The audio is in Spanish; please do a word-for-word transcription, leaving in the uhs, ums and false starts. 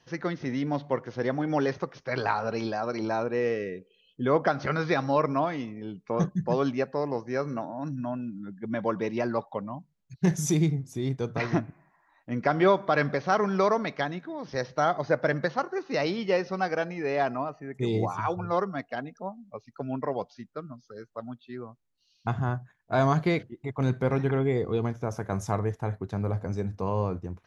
sí coincidimos porque sería muy molesto que esté ladre y ladre y ladre. Y luego canciones de amor, ¿no? Y el- to- todo el día, todos los días, no, no, me volvería loco, ¿no? Sí, sí, totalmente. En cambio, para empezar, un loro mecánico, o sea, está, o sea, para empezar desde ahí ya es una gran idea, ¿no? Así de que, Sí, sí, wow, un sí. loro mecánico, así como un robotcito, no sé, está muy chido. Ajá. Además que, Y- que con el perro yo creo que obviamente te vas a cansar de estar escuchando las canciones todo el tiempo.